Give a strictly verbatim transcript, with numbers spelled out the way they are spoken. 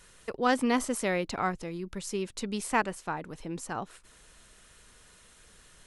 It was necessary to Arthur, you perceive, to be satisfied with himself.